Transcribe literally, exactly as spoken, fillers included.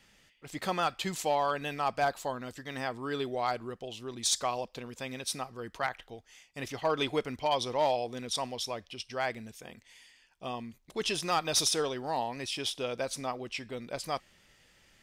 But if you come out too far and then not back far enough, you're going to have really wide ripples, really scalloped and everything, and it's not very practical. And if you hardly whip and pause at all, then it's almost like just dragging the thing, um, which is not necessarily wrong. It's just uh, that's not what you're going. That's not